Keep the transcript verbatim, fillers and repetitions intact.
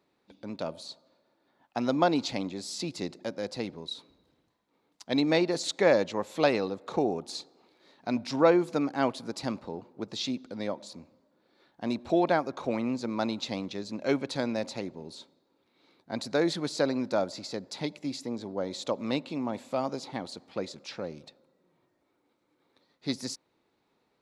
and doves, and the money changers seated at their tables. And he made a scourge or a flail of cords and drove them out of the temple with the sheep and the oxen. And he poured out the coins and money changers and overturned their tables. And to those who were selling the doves, he said, "Take these things away. Stop making my Father's house a place of trade." His